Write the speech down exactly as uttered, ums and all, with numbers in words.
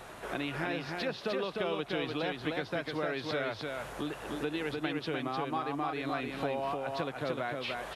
And he has, and he has just, just a look, look over to his left, because that's, because that's where his, uh, uh, the nearest men to him are, Marty Marty in lane four, Attila Kovac.